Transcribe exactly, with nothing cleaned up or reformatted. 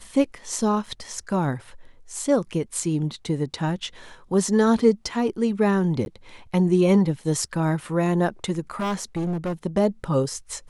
thick, soft scarf, silk it seemed to the touch, was knotted tightly round it, and the end of the scarf ran up to the crossbeam above the bedposts.